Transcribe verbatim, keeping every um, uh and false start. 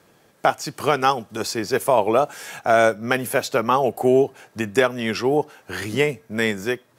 partie prenante de ces efforts-là. Euh, manifestement, au cours des derniers jours, rien n'indique